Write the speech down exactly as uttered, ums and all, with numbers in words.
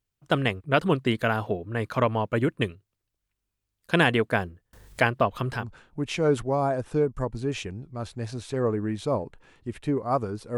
ตำแหน่งรัฐมนตรีกลาโหมในครม.ประยุทธ์หนึ่งขณะเดียวกันการตอบคำถาม which shows why a third proposition must necessarily result if two others are